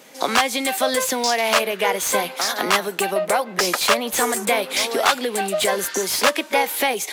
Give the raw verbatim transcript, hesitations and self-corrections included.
Imagine if I listen what a hater gotta say. I never give a broke bitch any time of day. You ugly when you jealous, bitch, look at that face.